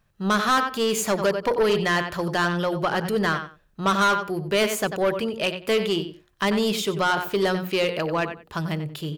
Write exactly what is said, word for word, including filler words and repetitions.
ꯃꯍꯥꯛꯀꯤ ꯁꯧꯒꯠꯄ ꯑꯣꯏꯅ ꯊꯧꯗꯥꯡ ꯂꯧꯕ ꯑꯗꯨꯅ ꯃꯍꯥꯛꯄꯨ ꯕꯦꯁꯠ ꯁꯄꯣꯔꯇꯤꯡ ꯑꯦꯛꯇꯔꯒꯤ ꯑꯅꯤꯁꯨꯕ ꯐꯤꯜꯝꯐꯦꯌꯔ ꯑꯦꯋꯥꯔꯗ ꯐꯪꯍꯟꯈꯤ꯫